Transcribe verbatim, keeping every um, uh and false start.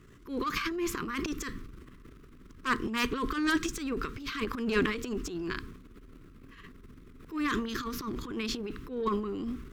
กูก็แค่ไม่สามารถที่จะตัดแม็กแล้วก็เลิกที่จะอยู่กับพี่ไทยคนเดียวได้จริงๆอะกูอยากมีเขาสองคนในชีวิตกูอะมึง